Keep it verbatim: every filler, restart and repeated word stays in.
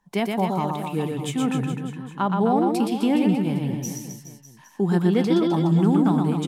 Therefore, hearing children are born to hearing parents, who have little or no knowledge